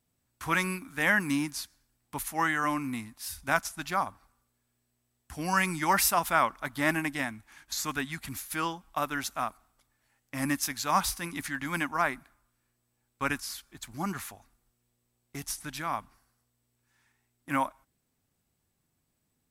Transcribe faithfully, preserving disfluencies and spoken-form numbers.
Putting their needs before your own needs. That's the job. Pouring yourself out again and again so that you can fill others up. And it's exhausting if you're doing it right, but it's it's wonderful. It's the job. You know,